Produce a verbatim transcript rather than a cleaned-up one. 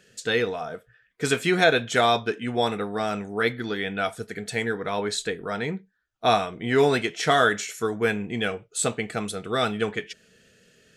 stay alive. Because if you had a job that you wanted to run regularly enough that the container would always stay running, um, you only get charged for when, you know, something comes in to run. You don't get